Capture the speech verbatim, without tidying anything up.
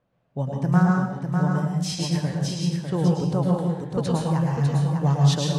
我们的妈，我们齐可静坐不动，不从仰来往手里